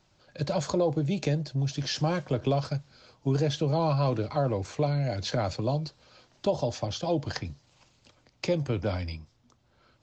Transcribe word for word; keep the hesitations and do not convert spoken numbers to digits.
Het afgelopen weekend moest ik smakelijk lachen hoe restauranthouder Arlo Vlaar uit 's Gravenland toch alvast open ging. Camperdining.